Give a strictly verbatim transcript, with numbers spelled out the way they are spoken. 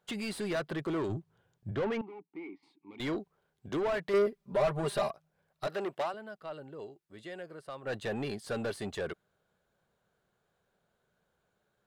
Portuguese యాత్రికులు Domingo face మరియు Duarte Barbosa అతని పాలనా కాలంలో విజయనగర సామ్రాజ్యాన్ని సందర్శించారు.